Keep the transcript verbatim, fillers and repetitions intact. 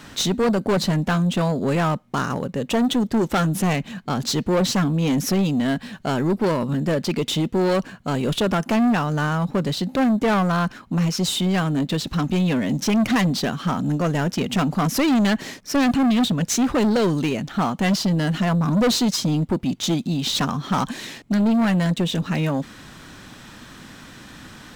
直播的过程当中，我要把我的专注度放在呃直播上面，所以呢，呃，如果我们的这个直播呃有受到干扰啦，或者是断掉啦，我们还是需要呢，就是旁边有人监看着哈，能够了解状况。所以呢，虽然他没有什么机会露脸哈，但是呢，他要忙的事情不比志毅少哈。那另外呢，就是还有。